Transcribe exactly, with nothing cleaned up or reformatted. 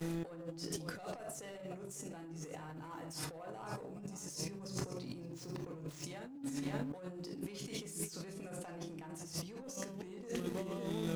Und die Körperzellen nutzen dann diese R N A als Vorlage, um dieses Virusprotein zu produzieren. Und wichtig ist es zu wissen, dass da nicht ein ganzes Virus gebildet wird,